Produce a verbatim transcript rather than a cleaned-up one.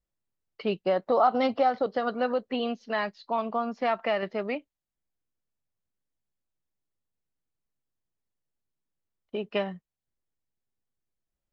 ठीक है, तो आपने क्या सोचा, मतलब वो तीन स्नैक्स कौन कौन से आप कह रहे थे अभी? ठीक है।